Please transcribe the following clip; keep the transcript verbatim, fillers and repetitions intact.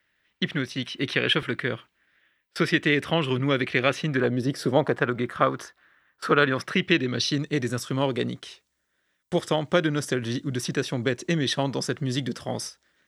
hypnotique et qui réchauffe le cœur. Société étrange renoue avec les racines de la musique souvent cataloguée kraut, soit l'alliance tripée des machines et des instruments organiques. Pourtant, pas de nostalgie ou de citations bêtes et méchantes dans cette musique de trance.